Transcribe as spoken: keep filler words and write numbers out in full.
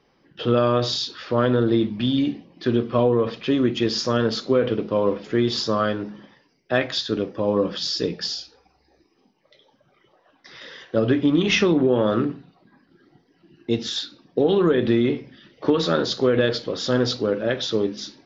plus finally b to the power of three, which is sine squared to the power of three, sine x to the power of six. Now the initial one, it's already cosine squared x plus sine squared x, so it's